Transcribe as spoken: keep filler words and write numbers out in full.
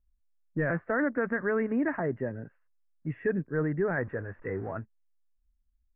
Yeah. A startup doesn't really need a hygienist. You shouldn't really do a hygienist day one.